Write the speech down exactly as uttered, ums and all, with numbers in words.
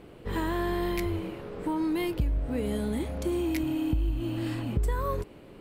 I will make it real indeed. Don't